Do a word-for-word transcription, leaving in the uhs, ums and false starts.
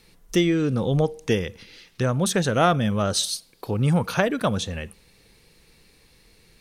っていうのを思って、ではもしかしたらラーメンはこう日本を変えるかもしれない。